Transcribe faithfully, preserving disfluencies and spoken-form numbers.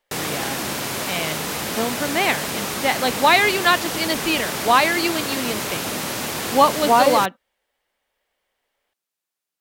and film from there instead. Like, why are you not just in a theater? Why are you in Union Station? What was why? the logic?